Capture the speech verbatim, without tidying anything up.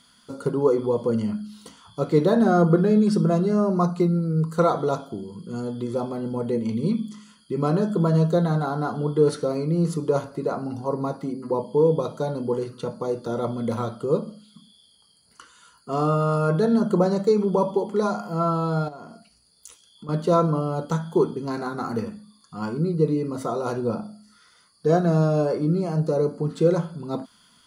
kedua ibu bapanya. Okey, dan uh, benda ini sebenarnya makin kerap berlaku uh, di zaman moden ini, di mana kebanyakan anak-anak muda sekarang ini sudah tidak menghormati ibu bapa, bahkan boleh capai taraf mendahaka. Uh, dan kebanyakan ibu bapa pula uh, macam uh, takut dengan anak-anak dia. Uh, ini jadi masalah juga. Dan uh, ini antara punca lah mengapa